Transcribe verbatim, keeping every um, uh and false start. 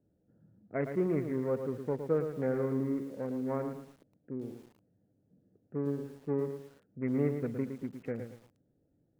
I think if you were to focus narrowly on one to two schools, we miss the big picture.